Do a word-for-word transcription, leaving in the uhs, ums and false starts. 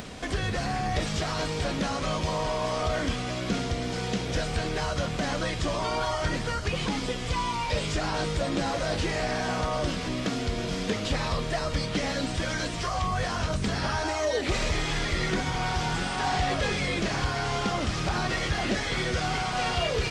Today's just another war, just another family torn. But we had today. It's just another kill. The countdown begins to destroy us now. I need a hero to save me now. I need a hero.